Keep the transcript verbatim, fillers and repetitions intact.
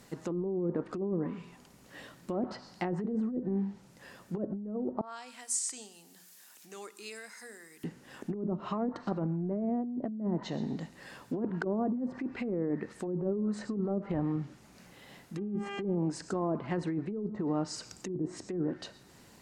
the Lord of glory. But as it is written, what no eye has seen, nor ear heard, nor the heart of a man imagined, what God has prepared for those who love him. These things God has revealed to us through the Spirit.